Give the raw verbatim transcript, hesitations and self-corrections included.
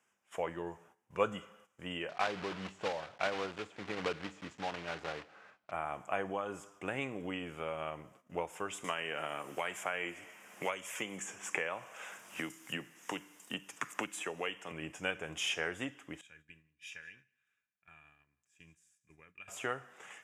for your body, the iBody Store. I was just thinking about this this morning as I uh, I was playing with um, well, first my uh, Wi-Fi Wi-Things scale. You you put it puts your weight on the internet and shares it, which I've been sharing um, since the web last year.